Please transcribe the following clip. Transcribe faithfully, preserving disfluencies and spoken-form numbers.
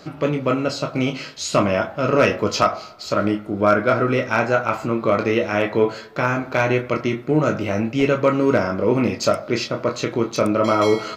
पनि बन्न सक्ने समय रहेको छ। श्रमिक वर्गहरूले आज आफ्नो गर्दै आएको काम कार्यप्रति पूर्ण ध्यान दिएर बढ्नु राम्रो हुनेछ। कृष्ण पक्षको चन्द्रमा हो,